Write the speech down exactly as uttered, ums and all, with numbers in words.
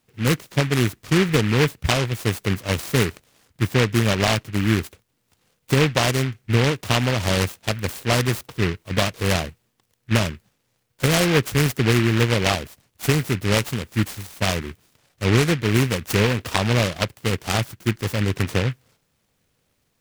Make companies prove their most powerful systems are safe before being allowed to be used. Joe Biden nor Kamala Harris have the slightest clue about A I. None. A I will change the way we live our lives, change the direction of future society. And we're to believe that Joe and Kamala are up to their task to keep this under control?